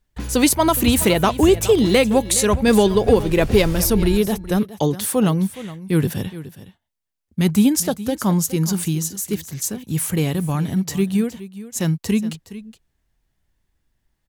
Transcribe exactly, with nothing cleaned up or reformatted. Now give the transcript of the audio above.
Så hvis man har fri fredag, og i tillegg vokser opp med vold og overgrep hjemme, så blir dette en alt for lang juleferie. Med din støtte kan Stine Sofies stiftelse gi flere barn en trygg jul. Send trygg